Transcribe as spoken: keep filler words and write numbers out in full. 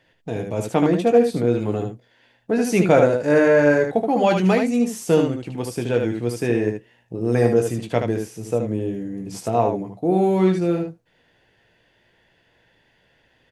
É, basicamente era isso mesmo, né? Mas assim, cara, é, qual que é o mod mais insano que você já viu, que você lembra assim de cabeça? Você sabe me listar alguma coisa?